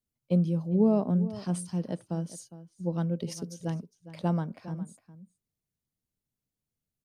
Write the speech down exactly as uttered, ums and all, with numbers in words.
in die Ruhe und hast halt etwas, woran du dich sozusagen klammern kannst.